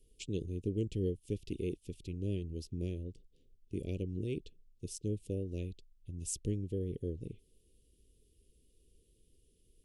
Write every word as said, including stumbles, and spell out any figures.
Fortunately, the winter of fifty-eight fifty-nine was mild, the autumn late, the snowfall light, and the spring very early.